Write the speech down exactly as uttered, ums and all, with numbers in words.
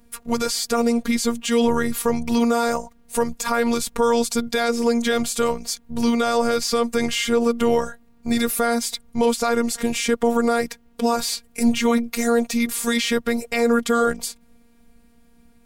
with a stunning piece of jewelry from Blue Nile. From timeless pearls to dazzling gemstones, Blue Nile has something she'll adore. Need it fast? Most items can ship overnight. Plus, enjoy guaranteed free shipping and returns.